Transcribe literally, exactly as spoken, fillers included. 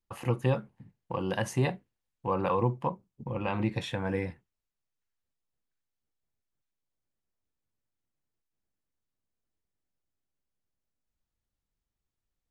أفريقيا ولا آسيا ولا أوروبا ولا أمريكا الشمالية؟